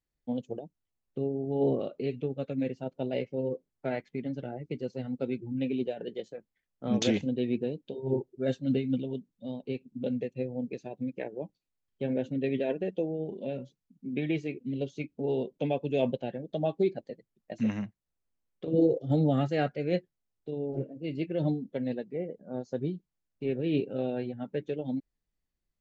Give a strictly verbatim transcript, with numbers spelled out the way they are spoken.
उन्होंने छोड़ा। तो वो एक दो का तो मेरे साथ का लाइफ का एक्सपीरियंस रहा है कि जैसे हम कभी घूमने के लिए जा रहे थे, जैसे अ, जी। वैष्णो देवी गए, तो वैष्णो देवी मतलब वो अ, एक बंदे थे, वो उनके साथ में क्या हुआ कि हम वैष्णो देवी जा रहे थे, तो वो अ, बीड़ी से मतलब सी वो तंबाकू जो आप बता रहे हैं वो तंबाकू ही खाते थे ऐसे। हम्म। तो हम वहां से आते हुए तो ऐसे जिक्र हम करने लग गए अ, सभी कि भाई अ, यहाँ पे चलो हम